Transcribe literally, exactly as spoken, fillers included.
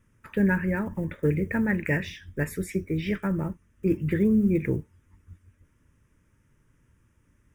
Partenariat entre l'État malgache, la société Jirama et GreenYellow.